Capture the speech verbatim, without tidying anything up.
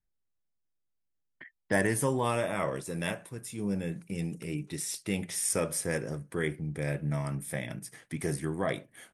That is a lot of hours, and that puts you in a in a distinct subset of Breaking Bad non-fans because you're right.